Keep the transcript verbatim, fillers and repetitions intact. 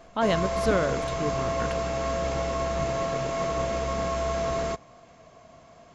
I am observed, he murmured.